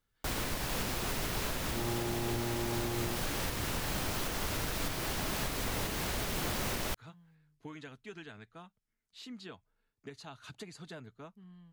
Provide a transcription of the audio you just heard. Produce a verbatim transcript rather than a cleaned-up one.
보행자가 뛰어들지 않을까? 심지어 내 차가 갑자기 서지 않을까? 음.